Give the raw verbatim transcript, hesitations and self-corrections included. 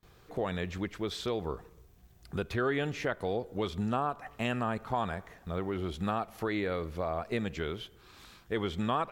coinage, which was silver. The Tyrian shekel was not aniconic. In other words, it was not free of uh, images. It was not